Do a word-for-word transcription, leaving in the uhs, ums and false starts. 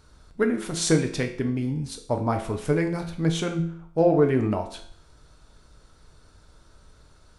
Will you facilitate the means of my fulfilling that mission, or will you not?